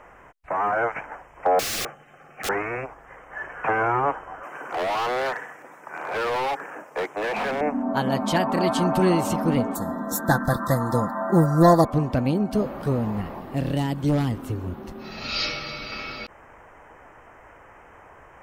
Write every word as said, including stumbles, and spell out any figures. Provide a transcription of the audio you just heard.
Five, four, three, two, one, zero, ignition. Allacciate le cinture di sicurezza. Sta partendo un nuovo appuntamento con Radio Azimuth.